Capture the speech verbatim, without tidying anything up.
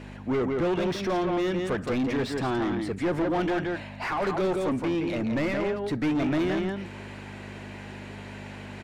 We're building strong men for dangerous times. Have you ever wondered how to go from being a male to being a man?